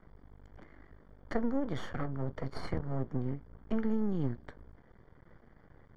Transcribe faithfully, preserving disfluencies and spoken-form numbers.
Ты будешь работать сегодня или нет?